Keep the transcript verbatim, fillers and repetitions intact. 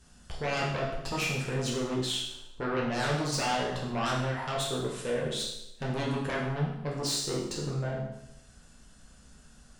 planned by petition for his release, or would now desire to mind their household affairs and leave the government of the state to the men.